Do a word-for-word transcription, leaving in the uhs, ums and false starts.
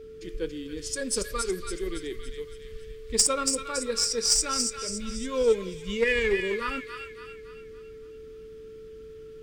cittadini e senza fare ulteriore debito, che saranno pari a sessanta milioni di euro l'anno